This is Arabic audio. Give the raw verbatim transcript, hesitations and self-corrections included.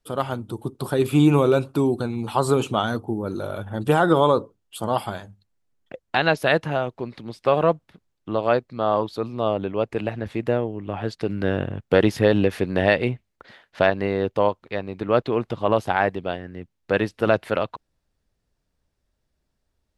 بصراحة انتوا كنتوا خايفين ولا انتوا كان الحظ مش معاكم ولا كان في حاجة غلط بصراحة يعني؟ انا ساعتها كنت مستغرب لغايه ما وصلنا للوقت اللي احنا فيه ده، ولاحظت ان باريس هي اللي في النهائي. فيعني توق... يعني دلوقتي قلت خلاص عادي بقى، يعني باريس طلعت فرقه